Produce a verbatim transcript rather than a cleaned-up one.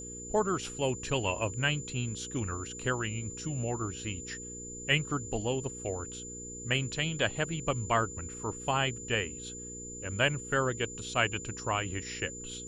Porter's flotilla of nineteen schooners carrying two mortars each, anchored below the forts, maintained a heavy bombardment for five days, and then Farragut decided to try his ships.